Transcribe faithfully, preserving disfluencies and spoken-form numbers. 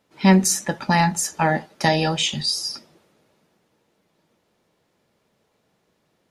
Hence the plants are dioecious.